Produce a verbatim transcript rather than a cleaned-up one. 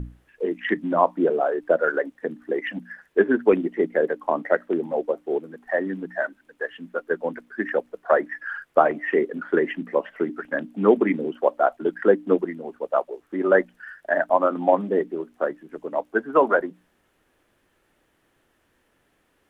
It should not be allowed that are linked to inflation. This is when you take out a contract for your mobile phone and they tell you in the terms and conditions that they're going to push up the price by, say, inflation plus three percent. Nobody knows what that looks like. Nobody knows what that will feel like. Uh, on a Monday, those prices are going up. This is already